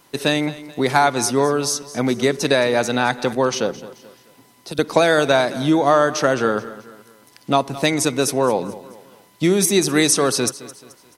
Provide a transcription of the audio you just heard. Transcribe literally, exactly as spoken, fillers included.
Everything we have is yours, and we give today as an act of worship, to declare that you are our treasure, not the things of this world. Use these resources